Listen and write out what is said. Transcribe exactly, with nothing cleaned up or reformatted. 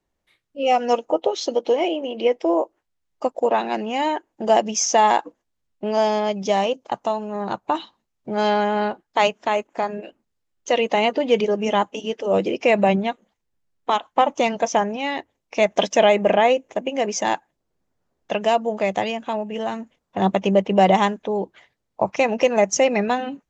Ya menurutku tuh sebetulnya ini dia tuh kekurangannya nggak bisa ngejahit atau nge apa ngekait-kaitkan ceritanya tuh jadi lebih rapi gitu loh. Jadi kayak banyak part-part yang kesannya kayak tercerai-berai tapi nggak bisa tergabung kayak tadi yang kamu bilang. Kenapa tiba-tiba ada hantu? Oke, mungkin let's say memang